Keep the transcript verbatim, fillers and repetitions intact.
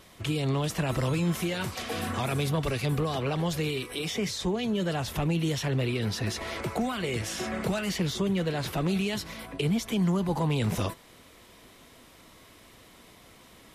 Aquí en nuestra provincia, ahora mismo, por ejemplo, hablamos de ese sueño de las familias almerienses. ¿Cuál es? ¿Cuál es el sueño de las familias en este nuevo comienzo?